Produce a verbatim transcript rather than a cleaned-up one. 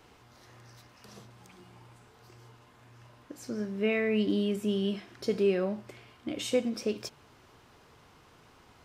This was very easy to do, and it shouldn't take too